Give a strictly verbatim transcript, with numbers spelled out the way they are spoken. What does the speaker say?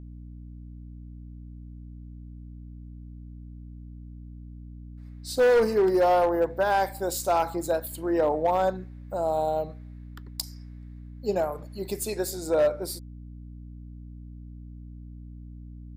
So here we are, we are back. The stock is at three oh one. Um, you know, you can see this is a this is